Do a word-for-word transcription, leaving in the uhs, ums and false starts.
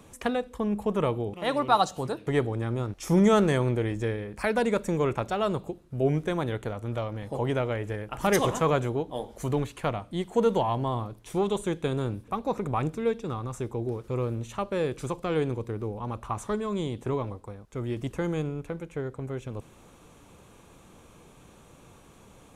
스켈레톤 코드라고 애골바가지 코드? 그게 뭐냐면 중요한 내용들을 이제 팔다리 같은 걸 다 잘라놓고 몸대만 이렇게 놔둔 다음에 어. 거기다가 이제 아, 팔을 붙여라? 붙여가지고 어. 구동시켜라. 이 코드도 아마 주어졌을 때는 빵꾸가 그렇게 많이 뚫려있지는 않았을 거고 그런 샵에 주석 달려있는 것들도 아마 다 설명이 들어간 걸 거예요. 저 위에 Determine Temperature Conversion